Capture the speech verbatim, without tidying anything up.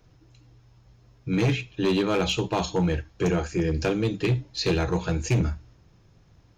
Marge le lleva la sopa a Homer, pero accidentalmente se la arroja encima.